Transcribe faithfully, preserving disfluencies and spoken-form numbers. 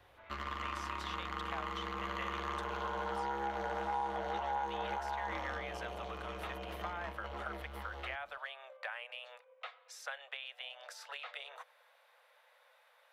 Macy's-shaped couch and bedroom tables. All in all, the exterior areas of the Lagoon fifty-five are perfect for gathering, dining, sunbathing, sleeping,